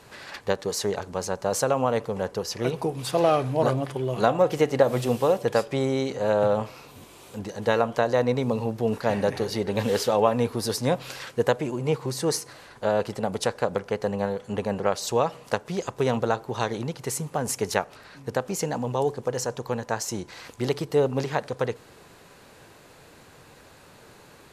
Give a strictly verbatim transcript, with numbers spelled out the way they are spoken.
Datuk Seri Akbar Sattar. Assalamualaikum Datuk Seri. Waalaikumsalam warahmatullahi. Lama kita tidak berjumpa, tetapi uh, dalam talian ini menghubungkan Datuk Seri dengan Eswar Awani khususnya. Tetapi ini khusus uh, kita nak bercakap berkaitan dengan dengan rasuah. Tapi apa yang berlaku hari ini kita simpan sekejap. Tetapi saya nak membawa kepada satu konotasi. Bila kita melihat kepada